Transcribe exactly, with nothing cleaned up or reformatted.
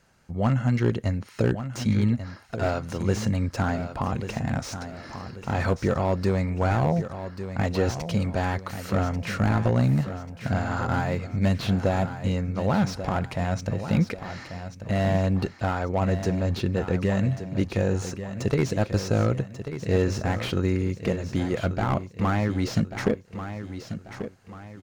one hundred thirteen of the Listening Time podcast. I hope you're all doing well. I just came back from traveling. Uh, I mentioned that in the last podcast, I think, and I wanted to mention it again because today's episode is actually going to be about my recent trip. My recent trip.